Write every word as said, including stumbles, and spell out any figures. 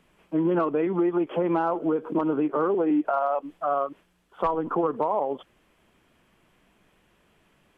And, you know, they really came out with one of the early um, uh, solid core balls